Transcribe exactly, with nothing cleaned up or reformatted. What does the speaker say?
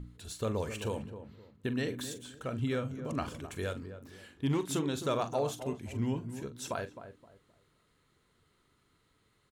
Das ist der Leuchtturm. Demnächst kann hier übernachtet werden. Die Nutzung ist aber ausdrücklich nur für zwei